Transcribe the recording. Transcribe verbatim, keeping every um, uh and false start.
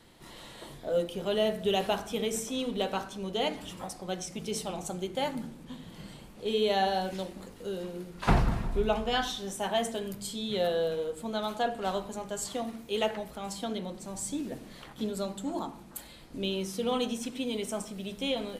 euh, qui relève de la partie récit ou de la partie modèle. Je pense qu'on va discuter sur l'ensemble des termes. Et euh, donc, euh, le langage, ça reste un outil euh, fondamental pour la représentation et la compréhension des mondes sensibles qui nous entourent. Mais selon les disciplines et les sensibilités,